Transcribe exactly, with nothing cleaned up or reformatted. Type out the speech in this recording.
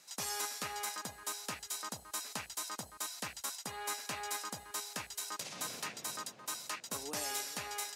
away.